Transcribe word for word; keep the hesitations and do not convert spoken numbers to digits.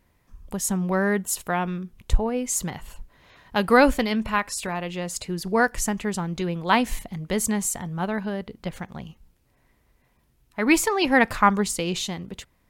with some words from Toy Smith, a growth and impact strategist whose work centers on doing life and business and motherhood differently. I recently heard a conversation between